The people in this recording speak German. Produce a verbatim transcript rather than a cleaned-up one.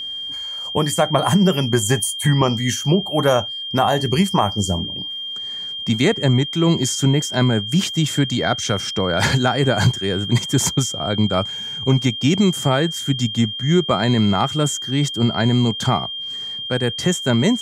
und ich sag mal anderen Besitztümern wie Schmuck oder eine alte Briefmarkensammlung? Die Wertermittlung ist zunächst einmal wichtig für die Erbschaftssteuer. Leider, Andreas, wenn ich das so sagen darf. Und gegebenenfalls für die Gebühr bei einem Nachlassgericht und einem Notar. Bei der Testaments